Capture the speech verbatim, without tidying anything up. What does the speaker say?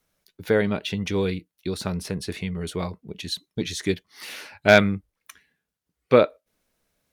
very much enjoy your son's sense of humor as well, which is which is good. Um, but